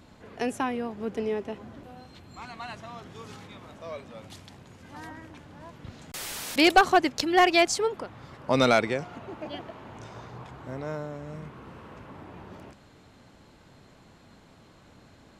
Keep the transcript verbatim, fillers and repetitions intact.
inson yo'q bu dunyoda. Mana mana savol zo'r kelgan savol javob. Bebaho deb kimlarga aytish mumkin? Onalarga. Ana